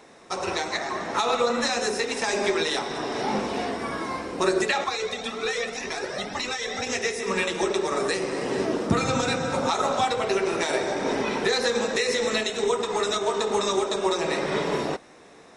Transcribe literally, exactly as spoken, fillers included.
பார்த்திருக்காங்க. அவர் வந்து அதை செவி சாய்க்கவில்லையா, ஒரு திடப்பயத்திற்குள்ளே எடுத்திருக்காரு. இப்படிலாம் எப்படிங்க தேசிய முன்னணி ஓட்டு போடுறது? பிரதமர் அரும்பாடுபட்டுக்கிட்டு இருக்காரு, தேசிய தேசிய முன்னணிக்கு ஓட்டு போடுங்க ஓட்டு போடுங்க ஓட்டு போடுங்கன்னு.